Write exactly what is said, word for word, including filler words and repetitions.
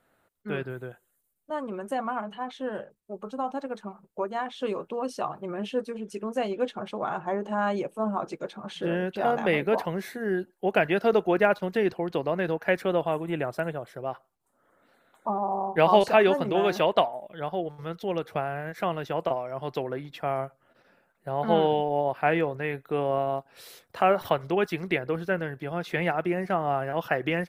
对嗯，对对。那你们在马耳他是，我不知道它这个城国家是有多小，你们是就是集中在一个城市玩，还是它也分好几个城市呃，这样它每个来回逛？城市，我感觉它的国家从这一头走到那头，开车的话，估计两三个小时吧。哦，然后它好小。有很多个那你们，小岛，然后我们坐了船上了小岛，然后走了一圈儿，然嗯后还有那个，它很多景点都是在那儿，比方悬崖边上啊，然后海边